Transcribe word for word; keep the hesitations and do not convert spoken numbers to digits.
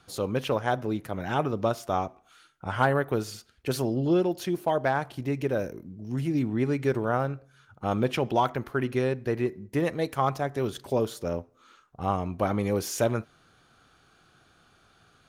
So Mitchell had the lead coming out of the bus stop. Uh, Heinrich was just a little too far back. He did get a really, really good run. Uh, Mitchell blocked him pretty good. They did, didn't make contact. It was close, though. Um, but, I mean, it was seventh.